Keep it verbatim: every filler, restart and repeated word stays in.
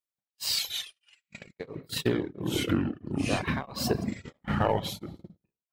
Go to the houses. Houses.